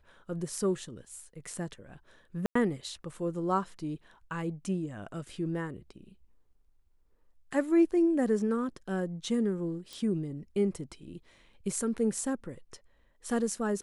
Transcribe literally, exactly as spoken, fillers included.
of the socialists, et cetera, vanish before the lofty idea of humanity. Everything that is not a general human entity is something separate, satisfies